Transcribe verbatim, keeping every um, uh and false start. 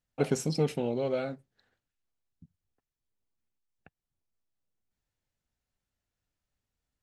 عارف يستثمر في الموضوع ده يعني.